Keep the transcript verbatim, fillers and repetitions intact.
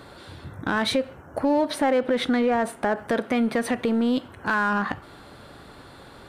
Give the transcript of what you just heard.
असे खूप सारे प्रश्न जे असतात तर त्यांच्यासाठी मी